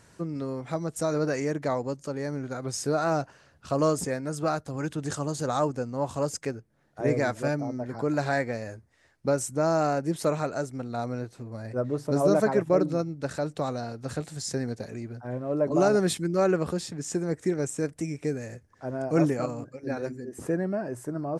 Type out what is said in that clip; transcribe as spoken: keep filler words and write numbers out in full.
انه محمد سعد بدأ يرجع وبطل يعمل بتاع، بس بقى خلاص يعني الناس بقى اعتبرته دي خلاص العودة، ان هو خلاص كده ايوه رجع بالظبط فاهم عندك حق. لكل حاجة يعني. بس ده دي بصراحة الأزمة اللي عملته معايا. لا بص انا بس هقول ده لك على فاكر برضه فيلم. انا دخلته على دخلته في السينما تقريبا. انا اقول لك بقى والله انا على، مش من النوع اللي بخش في السينما كتير، بس هي بتيجي كده يعني. انا قول لي اه اصلا قول لي ال- على ال- فيلم. السينما السينما